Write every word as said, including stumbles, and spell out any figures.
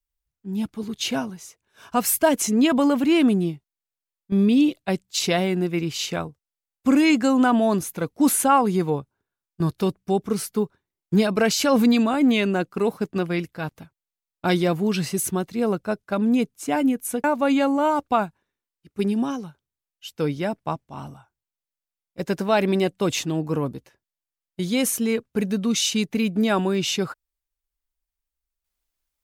Не получалось, а встать не было времени. Ми отчаянно верещал. Прыгал на монстра, кусал его, но тот попросту не обращал внимания на крохотного Эльката. А я в ужасе смотрела, как ко мне тянется правая лапа, и понимала, что я попала. Эта тварь меня точно угробит. Если предыдущие три дня мы еще